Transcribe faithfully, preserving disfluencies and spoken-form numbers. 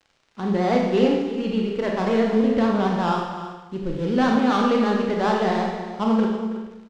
அந்த game CD விற்கிற கடையில மூடிட்டாங்களாண்டா. இப்போ எல்லாமே ஆன்லைன் ஆகிட்டதால அவங்களுக்கு